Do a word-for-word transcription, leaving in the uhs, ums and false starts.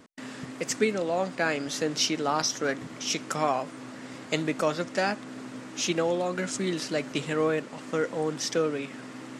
It's been a long time since she last read Chekhov, and because of that, she no longer feels like the heroine of her own story.